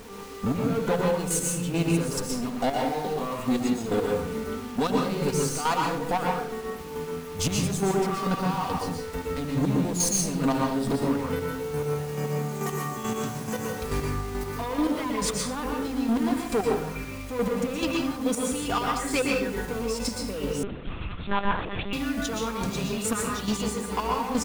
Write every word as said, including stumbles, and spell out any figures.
We are going to see Jesus in all of his glory. One day the sky will part. Jesus will return in the clouds, and we will see him in all his glory. Oh, that is what we live for, for the day we will see our Savior face to face. Peter, John, and James saw Jesus in all his